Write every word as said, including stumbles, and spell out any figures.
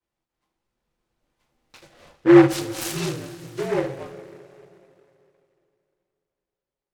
Здорово.